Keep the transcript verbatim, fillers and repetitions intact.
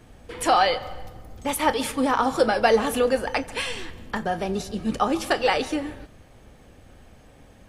Toll. Das habe ich früher auch immer über Laszlo gesagt. Aber wenn ich ihn mit euch vergleiche...